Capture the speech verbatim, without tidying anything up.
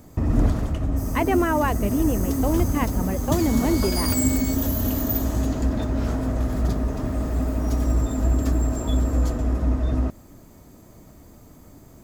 Adamawa gari ne mai tsaunuka kamar tsaunin Mambila.